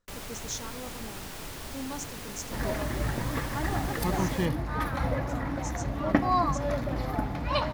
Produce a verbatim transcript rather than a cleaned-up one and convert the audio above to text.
It was the shadow of a man who must have been standing. I don't know.